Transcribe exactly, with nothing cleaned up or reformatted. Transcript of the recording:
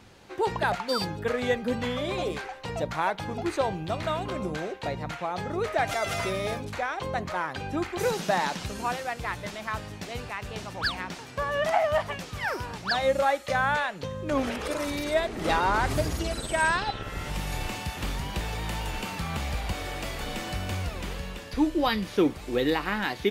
พบกับหนุ่มเกรียนคนนี้จะพาคุณผู้ชมน้องๆหนูๆไปทำความรู้จักกับเกมการ์ดต่างๆทุกรูปแบบคุณพ่อเล่นแวนการ์ดเป็นไหมครับเล่นการ์ดเกมกับผมไหมครับในรายการหนุ่มเกรียนอยากเป็นเกรียนการ์ดทุกวันศุกร์เวลา